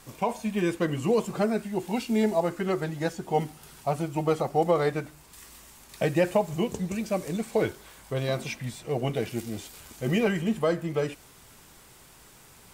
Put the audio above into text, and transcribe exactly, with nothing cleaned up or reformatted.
Der Topf sieht jetzt bei mir so aus. Du kannst natürlich auch frisch nehmen, aber ich finde, wenn die Gäste kommen, hast du es so besser vorbereitet. Der Topf wird übrigens am Ende voll, wenn der ganze Spieß runtergeschnitten ist. Bei mir natürlich nicht, weil ich den gleich